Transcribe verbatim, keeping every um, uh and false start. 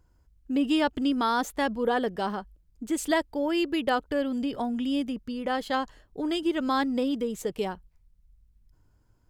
मिगी अपनी मां आस्तै बुरा लग्गा हा जिसलै कोई बी डाक्टर उं'दी औंगलियें दी पीड़ा शा उ'नें गी रमान नेईं देई सकेआ।